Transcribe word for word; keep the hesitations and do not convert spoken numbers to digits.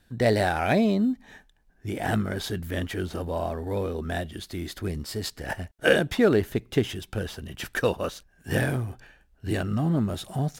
De la Reine, the amorous adventures of our Royal Majesty's twin sister. A purely fictitious personage, of course, though the anonymous author